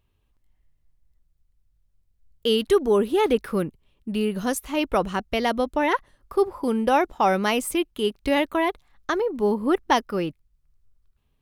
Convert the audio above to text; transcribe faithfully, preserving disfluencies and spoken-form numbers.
এইটো বঢ়িয়া দেখোন! দীৰ্ঘস্থায়ী প্ৰভাৱ পেলাব পৰা খুব সুন্দৰ ফৰ্মাইচীৰ কে'ক তৈয়াৰ কৰাত আমি বহুত পাকৈত।